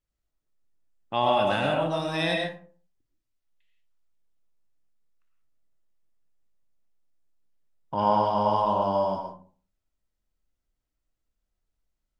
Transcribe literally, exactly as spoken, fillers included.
ああ、なるほどね。ああ。